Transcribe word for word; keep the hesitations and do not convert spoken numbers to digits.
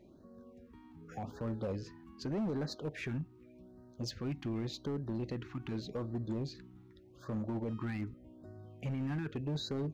or folders. So then the last option is for you to restore deleted photos or videos from Google Drive, and in order to do so,